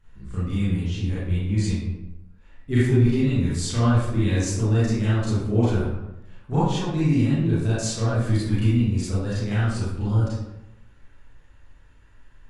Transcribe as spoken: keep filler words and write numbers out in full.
from the image he had been using. If the beginning of strife be as the letting out of water, what shall be the end of that strife whose beginning is the letting out of blood?